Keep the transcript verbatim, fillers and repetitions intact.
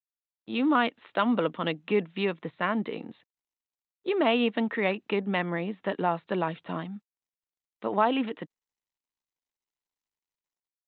You might stumble upon a good view of the sand dunes. You may even create good memories that last a lifetime. But why leave it to